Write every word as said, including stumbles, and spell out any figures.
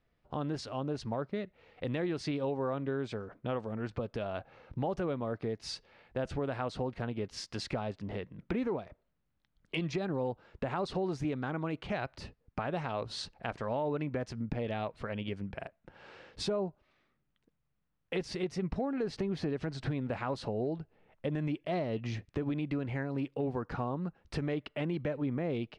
on this on this market, and there you'll see over-unders, or not over-unders, but uh, multi-way markets. That's where the household kind of gets disguised and hidden. But either way, in general, the household is the amount of money kept by the house after all winning bets have been paid out for any given bet. So it's it's important to distinguish the difference between the household and then the edge that we need to inherently overcome to make any bet we make